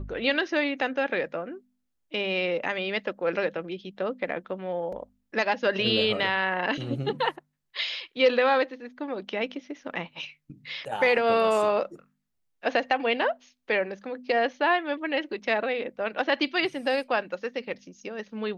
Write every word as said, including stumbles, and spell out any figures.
yo no soy tanto de reggaetón. Eh, a mí me tocó el reggaetón viejito, que era como la El mejor. gasolina. Ujú. Y el de a veces es como que, ay, ¿qué es eso? Eh, Ah, ¿cómo así? Pero, o sea, están buenos, pero no es como que, ay, me voy a poner a escuchar reggaetón. O sea, tipo, yo siento que cuando haces ejercicio es muy